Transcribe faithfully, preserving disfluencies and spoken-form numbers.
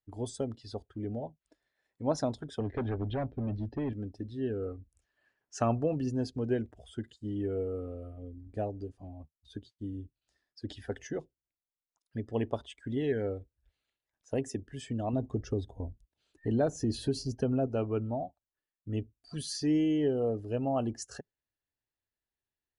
grosse somme qui sort tous les mois. Et moi, c'est un truc sur lequel j'avais déjà un peu médité et je m'étais dit, euh, c'est un bon business model pour ceux qui euh, gardent, enfin, ceux qui, ceux qui facturent. Mais pour les particuliers, euh, c'est vrai que c'est plus une arnaque qu'autre chose, quoi. Et là, c'est ce système-là d'abonnement, mais poussé euh, vraiment à l'extrême.